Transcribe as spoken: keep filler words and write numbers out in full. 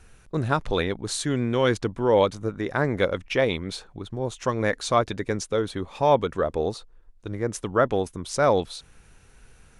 Unhappily, it was soon noised abroad that the anger of James was more strongly excited against those who harboured rebels than against the rebels themselves.